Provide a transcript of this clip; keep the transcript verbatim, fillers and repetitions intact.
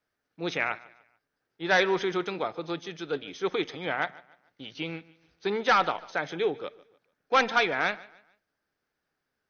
目前啊，一带一路税收征管合作机制的理事会成员已经增加到三十六个，观察员